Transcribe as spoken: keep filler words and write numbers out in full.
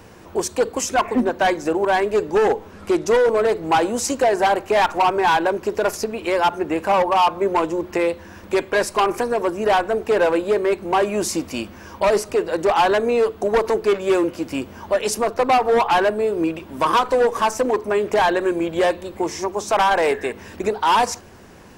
उसके कुछ ना कुछ नताइज जरूर आएंगे। गो कि जो उन्होंने एक मायूसी का इजहार किया अक़वाम आलम की तरफ से भी, एक आपने देखा होगा, आप भी मौजूद थे कि प्रेस कॉन्फ्रेंस में वज़ीर आज़म के रवैये में एक मायूसी थी और इसके जो आलमी क़ुव्वतों के लिए उनकी थी, और इस मरतबा वो आलमी मीडिया वहाँ तो वो खासे मुतमईन थे, आलमी मीडिया की कोशिशों को सराह रहे थे, लेकिन आज